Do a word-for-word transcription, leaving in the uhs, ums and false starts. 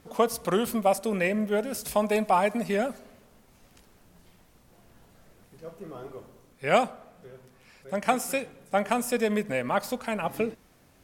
Kurz prüfen, was du nehmen würdest von den beiden hier. Ich glaube die Mango. Ja? Ja. Dann kannst du, dann kannst du dir mitnehmen. Magst du keinen Apfel?